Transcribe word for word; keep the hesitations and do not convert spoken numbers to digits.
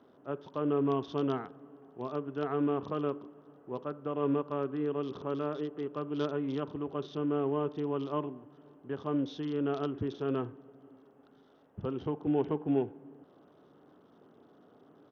أتقن ما صنع وأبدع ما خلق، وقدر مقادير الخلائق قبل أن يخلق السماوات والأرض بخمسين ألف سنة، فالحكم حكمه